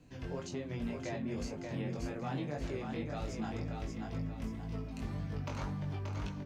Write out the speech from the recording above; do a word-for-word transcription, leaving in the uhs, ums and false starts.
और छः महीने कैद भी हो सकती है। तो मेहरबानी करके बेकाज ना